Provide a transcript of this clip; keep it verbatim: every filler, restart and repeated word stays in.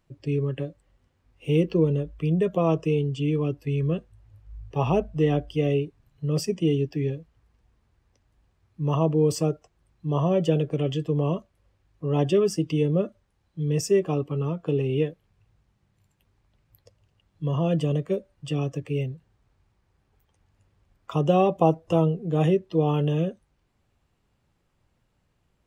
වීමට හේතු වන පිණ්ඩපාතයෙන් ජීවත් වීම පහත් දෙයක් යයි නොසිතිය යුතුය. මහබෝසත් මහා ජනක රජතුමා රජව සිටියම මෙසේ කල්පනා කළේය. මහා ජනක ජාතකයෙන් කදා පත්තං ගහිත්වාන